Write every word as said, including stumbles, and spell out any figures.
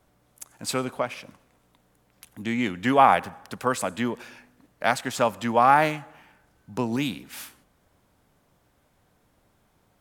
And so the question, do you, do I, to, to personalize, do, ask yourself, do I believe